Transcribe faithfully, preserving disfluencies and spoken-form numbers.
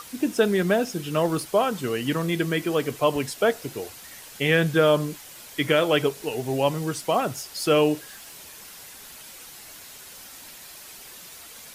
you can send me a message and I'll respond to it. You don't need to make it like a public spectacle. And um, it got like an overwhelming response. So